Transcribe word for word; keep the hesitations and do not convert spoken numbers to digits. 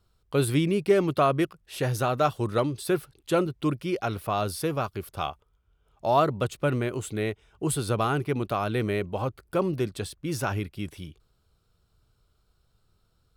قزوینی کے مطابق شہزادہ خرم صرف چند ترکی الفاظ سے واقف تھا اور بچپن میں اس نے اس زبان کے مطالعہ میں بہت کم دلچسپی ظاہر کی تھی۔